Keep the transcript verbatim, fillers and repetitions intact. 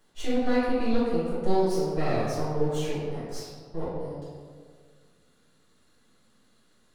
Should Nike be looking for bulls and bears on Wall Street next? What